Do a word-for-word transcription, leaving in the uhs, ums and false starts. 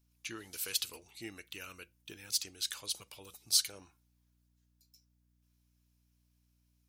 During the festival, Hugh McDiarmid denounced him as cosmopolitan scum.